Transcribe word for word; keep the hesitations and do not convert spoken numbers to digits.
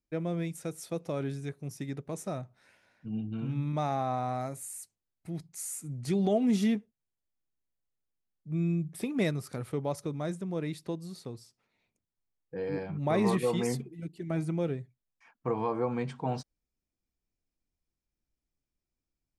extremamente satisfatório de ter conseguido passar. Uhum. Mas, putz, de longe, hum, sem menos, cara. Foi o boss que eu mais demorei de todos os Souls. O É, mais difícil provavelmente, e o que mais demorei. provavelmente com